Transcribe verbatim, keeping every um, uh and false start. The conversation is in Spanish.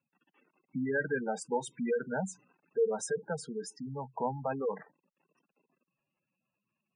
Pierde las dos piernas, pero acepta su destino con valor.